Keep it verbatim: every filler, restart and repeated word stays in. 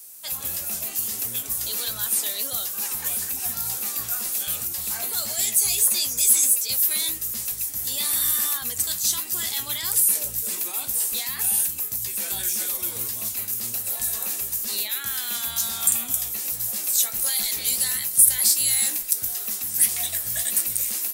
It wouldn't last very long. But we're tasting. This is different. Yum! It's got chocolate and what else? Yes. Yum! Chocolate and nougat and pistachio.